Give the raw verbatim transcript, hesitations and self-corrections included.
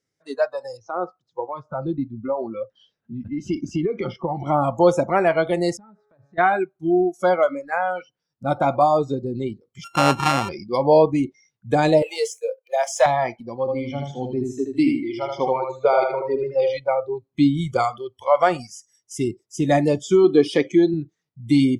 des dates de naissance, puis tu vas voir si t'en as des doublons, là. C'est, c'est là que je comprends pas. Ça prend la reconnaissance faciale pour faire un ménage dans ta base de données. Là. Puis je comprends, là. Il doit y avoir des... Dans la liste, là, la S A C, il doit y avoir des gens qui sont décédés, des gens qui sont rendus dans, qui ont déménagé dans d'autres pays, dans d'autres provinces. C'est, c'est la nature de chacune des